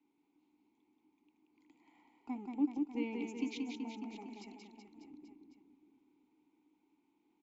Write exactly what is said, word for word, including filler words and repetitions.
Компот реалистичный в Майнкрафте.